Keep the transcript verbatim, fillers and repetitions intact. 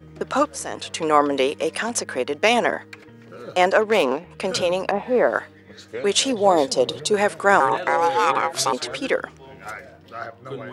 The Pope sent to Normandy a consecrated banner and a ring containing a hair, which he warranted to have grown on the head of Saint Peter.